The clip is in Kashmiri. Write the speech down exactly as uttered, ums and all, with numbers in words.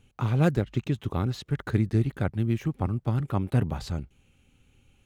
اعلی درجٕ کس دکانس پیٹھ خریدٲری کرنہٕ وز چھ پنن پان کمتر باسان۔